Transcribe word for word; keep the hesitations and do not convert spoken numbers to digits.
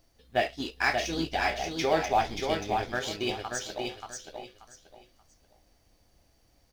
that he actually died at George Washington University Hospital.